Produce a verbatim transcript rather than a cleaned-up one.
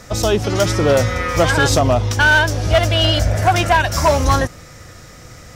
I'll say for the rest of the rest um, of the summer. Um, going to be probably down at Cornwall.